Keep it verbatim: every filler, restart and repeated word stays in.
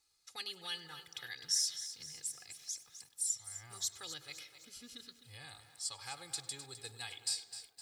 twenty-one nocturnes in his life, so that's wow. most prolific. Yeah, so having to do with the night.